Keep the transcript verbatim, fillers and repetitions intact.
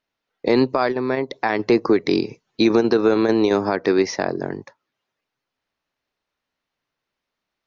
In Parliament antiquity, even the women knew how to be silent.